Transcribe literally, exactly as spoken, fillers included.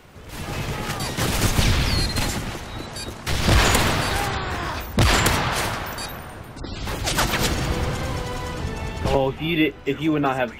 Oh, if you did, if you would not have